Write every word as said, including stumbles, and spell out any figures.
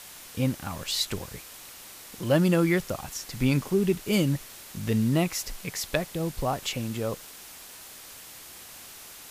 in our story. Let me know your thoughts to be included in the next Expecto Plot Changeo